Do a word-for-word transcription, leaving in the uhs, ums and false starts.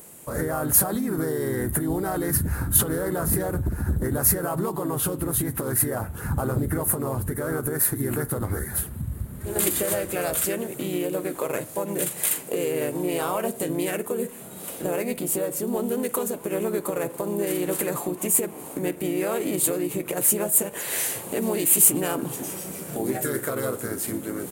Eh, al salir de tribunales, Soledad Glaciar, eh, Glaciar habló con nosotros y esto decía a los micrófonos de Cadena tres y el resto de los medios. Yo escuché la declaración y es lo que corresponde. Eh, ni ahora hasta el miércoles. La verdad que quisiera decir un montón de cosas, pero es lo que corresponde y es lo que la justicia me pidió y yo dije que así va a ser. Es muy difícil nada más. ¿Pudiste descargarte simplemente?